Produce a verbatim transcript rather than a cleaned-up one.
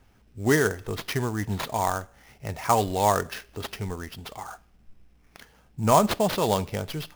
where those tumor regions are and how large those tumor regions are. Non-small cell lung cancers